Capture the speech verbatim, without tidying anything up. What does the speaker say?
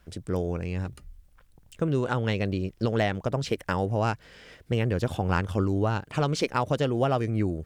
สิบโลอะไรเงี้ยครับก็ไม่รู้เอาไงกันดีโรงแรมก็ต้องเช็คเอาท์เพราะว่าไม่งั้นเดี๋ยวเจ้าของร้านเขารู้ว่าถ้าเราไม่เช็คเอาท์เขาจะรู้ว่าเรายังอยู่